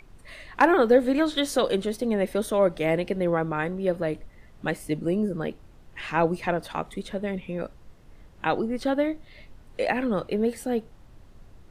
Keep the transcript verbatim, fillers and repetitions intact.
I don't know, their videos are just so interesting and they feel so organic, and they remind me of like my siblings and like how we kind of talk to each other and hang out with each other. I don't know, it makes like